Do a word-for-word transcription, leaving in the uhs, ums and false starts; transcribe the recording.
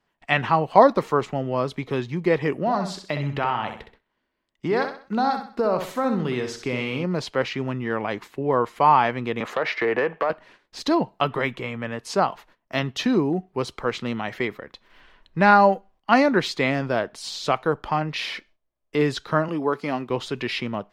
and how hard the first one was because you get hit once and you died. Yep, not the friendliest game, especially when you're like four or five and getting frustrated, but still a great game in itself. And two was personally my favorite. Now, I understand that Sucker Punch is currently working on Ghost of Tsushima